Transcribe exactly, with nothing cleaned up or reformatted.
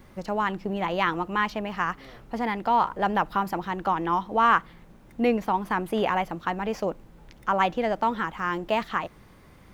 ชัชวาลคือมีหลายอย่างมากๆใช่ไหมคะเพราะฉะนั้นก็ลำดับความสำคัญก่อนเนาะว่าหนึ่ง สอง สาม สี่อะไรสำคัญมากที่สุดอะไรที่เราจะต้องหาทางแก้ไข